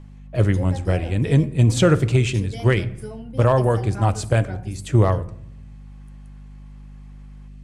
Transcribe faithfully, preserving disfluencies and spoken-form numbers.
everyone's ready. And, and, and certification is great, but our work is not spent with these two-hour